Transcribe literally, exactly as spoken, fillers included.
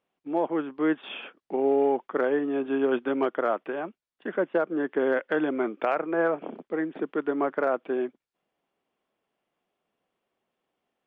могуць быць у краіне, дзе ёсць дэмакратыя, ці хаця б некія элементарныя прынцыпы дэмакратыі.